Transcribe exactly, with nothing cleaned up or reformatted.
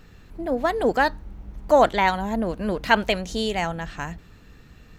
หนูว่าหนูก็โกรธแล้วนะคะหนูหนูทำเต็มที่แล้วนะคะ